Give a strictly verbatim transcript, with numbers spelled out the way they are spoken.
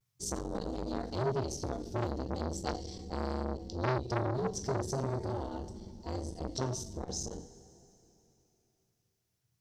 someone in your eldest or friend who thinks that um, you do not consider God as a just person.